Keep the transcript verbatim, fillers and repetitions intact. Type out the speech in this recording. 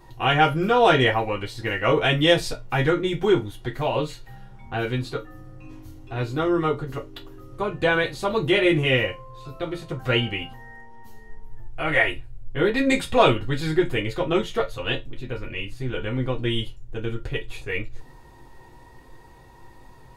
I have no idea how well this is going to go. And yes, I don't need wheels because I have installed... There's no remote control. God damn it. Someone get in here. Don't be such a baby. Okay. It didn't explode, which is a good thing. It's got no struts on it, which it doesn't need. See, look, then we got the, the little pitch thing.